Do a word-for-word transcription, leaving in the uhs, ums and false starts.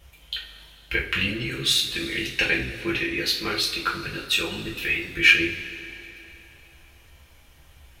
Bei Plinius dem Älteren wurde erstmals die Kombination mit Wein beschrieben.